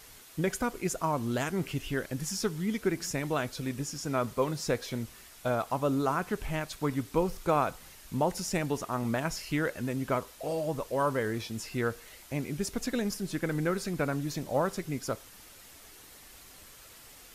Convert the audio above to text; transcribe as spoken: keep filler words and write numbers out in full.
Next up is our Latin kit here, and this is a really good example actually. This is in our bonus section uh, of a larger patch where you both got multi-samples en masse here, and then you got all the aura variations here. And in this particular instance, you're going to be noticing that I'm using aura techniques of